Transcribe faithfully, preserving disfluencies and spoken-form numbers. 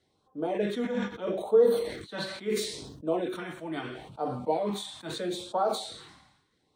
Magnitude, a quick, just hits non-California about the same spots